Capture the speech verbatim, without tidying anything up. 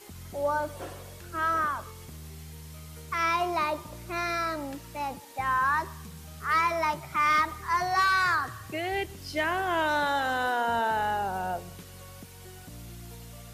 was hard. I like ham, said George. I like ham a lot. Good job.